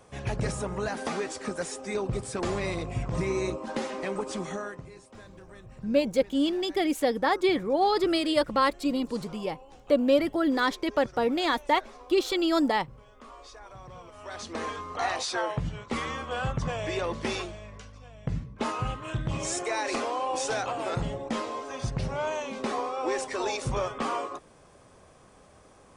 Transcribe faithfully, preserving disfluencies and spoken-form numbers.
I guess I'm left rich cause I still get to win. Dig? And what you heard is thundering. मैं यकीन नहीं करी सकदा जे रोज मेरी अखबार चिरें पुजदी ऐ ते मेरे कोल नाश्ते पर पढ़ने आस्तै किश नहीं होंदा ऐ। Scotty, what's up? Wiz Khalifa.